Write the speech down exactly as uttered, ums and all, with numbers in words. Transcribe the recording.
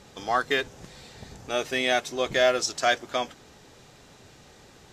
the market. Another thing you have to look at is the type of company